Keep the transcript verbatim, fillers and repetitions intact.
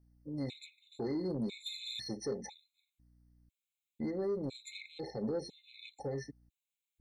你回应你是正常，因为你很多时候是